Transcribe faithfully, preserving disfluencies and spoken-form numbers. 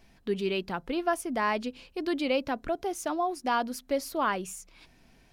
do direito à privacidade e do direito à proteção aos dados pessoais.